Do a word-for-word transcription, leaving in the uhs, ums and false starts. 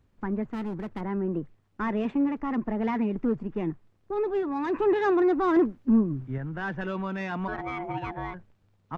പഞ്ചസാര ഇവിടെ തരാൻ വേണ്ടി ആ റേഷൻ കടക്കാരൻ പ്രകലാദം എടുത്തു വെച്ചിരിക്കുകയാണ്. ഒന്ന് പോയി വാങ്ങിച്ചോണ്ടിരാൻ പറഞ്ഞപ്പോ അവന് എന്താ ശലോമോനെ അമ്മ